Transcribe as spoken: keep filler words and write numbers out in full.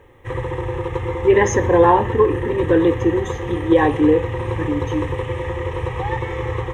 Diresse fra l'altro i primi balletti russi di Diaghilev a Parigi.